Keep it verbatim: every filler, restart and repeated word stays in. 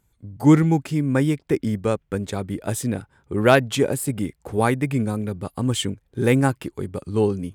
ꯒꯨꯔꯃꯨꯈꯤ ꯃꯌꯦꯛꯇ ꯏꯕ ꯄꯟꯖꯥꯕꯤ ꯑꯁꯤꯅ ꯔꯥꯖ꯭ꯌ ꯑꯁꯤꯒꯤ ꯈ꯭ꯋꯥꯏꯗꯒꯤ ꯉꯥꯡꯅꯕ ꯑꯃꯁꯨꯡ ꯂꯩꯉꯥꯛꯀꯤ ꯑꯣꯏꯕ ꯂꯣꯜꯅꯤ꯫